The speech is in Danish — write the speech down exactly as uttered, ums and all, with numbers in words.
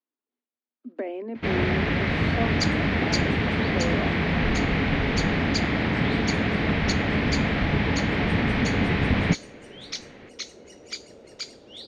Banebanen er så